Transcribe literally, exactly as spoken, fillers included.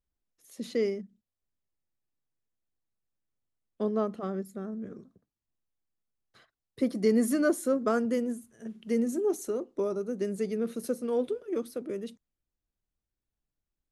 Şey, ondan taviz vermiyorlar. Peki denizi nasıl? Ben deniz denizi nasıl? Bu arada denize girme fırsatın oldu mu yoksa böyle